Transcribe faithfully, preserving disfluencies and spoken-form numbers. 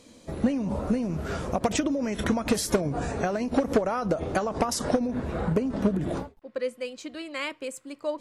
Nenhum, nenhum. A partir do momento que uma questão ela é incorporada, ela passa como bem público. O presidente do I N E P explicou